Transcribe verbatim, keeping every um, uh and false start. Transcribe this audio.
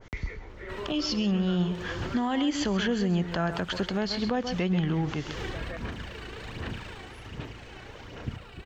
Извини, но Алиса уже занята, так что твоя судьба тебя не любит.